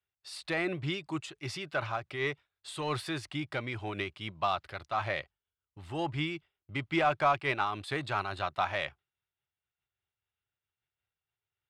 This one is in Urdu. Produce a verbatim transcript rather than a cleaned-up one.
اسٹین بھی کچھ اسی طرح کے سورسز کی کمی ہونے کی بات کرتا ہے، وہ بھی بپیاکا کے نام سے جانا جاتا ہے۔